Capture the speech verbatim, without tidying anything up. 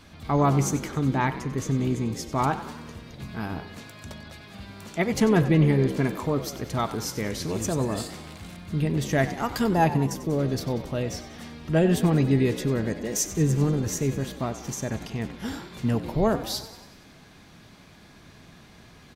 I'll obviously come back to this amazing spot. Uh, every time I've been here, there's been a corpse at the top of the stairs, so let's have a look. I'm getting distracted. I'll come back and explore this whole place, but I just want to give you a tour of it. This is one of the safer spots to set up camp. No corpse.